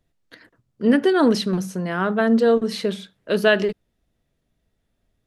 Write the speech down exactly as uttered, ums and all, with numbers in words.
Neden alışmasın ya? Bence alışır. Özellikle